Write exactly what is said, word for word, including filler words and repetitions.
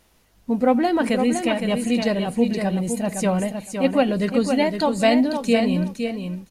Un problema che rischia di affliggere la pubblica amministrazione è quello del cosiddetto vendor tie-in.